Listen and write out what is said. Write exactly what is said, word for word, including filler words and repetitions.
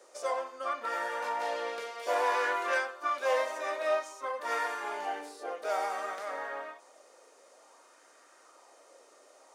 Son honneur, pour fier tous les aînés sont devenus soldats.